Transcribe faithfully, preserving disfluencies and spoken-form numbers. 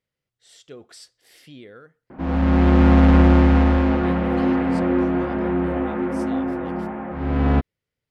stokes fear. And that is a problem in and of itself. Like,